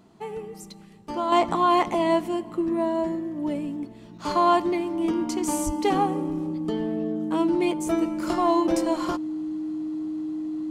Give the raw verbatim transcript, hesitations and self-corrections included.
By our ever-growing, hardening into stone amidst the cold to